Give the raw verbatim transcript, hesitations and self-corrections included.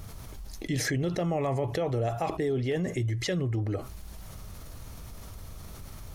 Il fut notamment l'inventeur de la harpe éolienne et du piano double.